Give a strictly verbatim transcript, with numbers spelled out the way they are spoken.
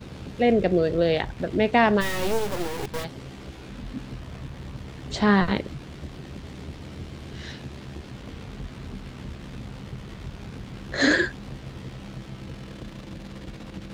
เล่นกับหนูอีกเลยอ่ะแบบไม่กล้ามายุ่งกับหนูอีกเลยใช่